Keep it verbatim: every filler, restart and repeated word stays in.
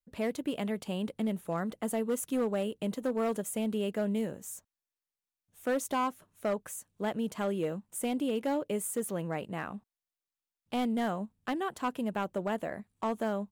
Prepare to be entertained and informed as I whisk you away into the world of San Diego news. First off, folks, let me tell you, San Diego is sizzling right now. And no, I'm not talking about the weather, although,